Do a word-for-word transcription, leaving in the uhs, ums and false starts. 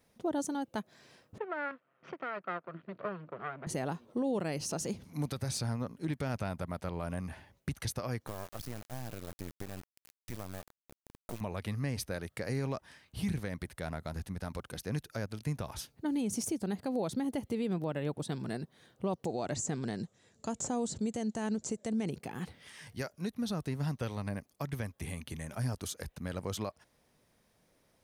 Voidaan sanoa, että hyvää sitä aikaa, kun nyt on, kun olemme siellä luureissasi. Mutta tässähän on ylipäätään tämä tällainen pitkästä aikaa asian äärellä tyyppinen tilanne kummallakin meistä, eli ei olla hirveän pitkään aikaan tehty mitään podcastia. Nyt ajateltiin taas. No niin, siis siitä on ehkä vuosi. Mehän tehtiin viime vuoden joku semmoinen loppuvuodessa semmoinen katsaus, miten tämä nyt sitten menikään. Ja nyt me saatiin vähän tällainen adventtihenkinen ajatus, että meillä voisi olla